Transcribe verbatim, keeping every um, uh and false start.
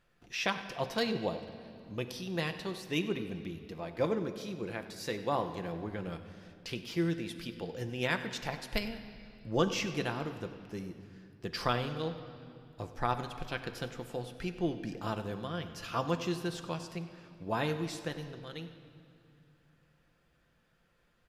Shocked. I'll tell you what, McKee Matos, they would even be divided. Governor McKee would have to say, well, you know, we're going to take care of these people. And the average taxpayer, once you get out of the, the, the triangle of Providence, Pawtucket, Central Falls, people will be out of their minds. How much is this costing? Why are we spending the money?